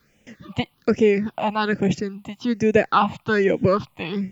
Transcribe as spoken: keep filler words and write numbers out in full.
did okay another question did you do that after your birthday